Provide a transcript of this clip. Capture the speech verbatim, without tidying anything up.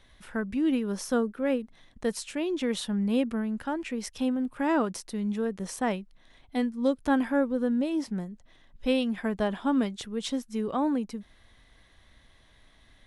Her beauty was so great that strangers from neighboring countries came in crowds to enjoy the sight, and looked on her with amazement, paying her that homage which is due only to